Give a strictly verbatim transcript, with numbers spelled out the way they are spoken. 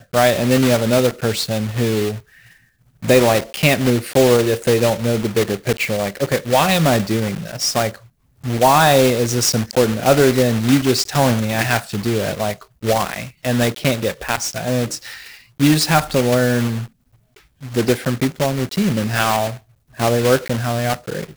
right? And then you have another person who they like can't move forward if they don't know the bigger picture. Like, okay, why am I doing this? Like, why is this important other than you just telling me I have to do it? Like, why? And they can't get past that. And it's, you just have to learn the different people on your team and how, how they work and how they operate.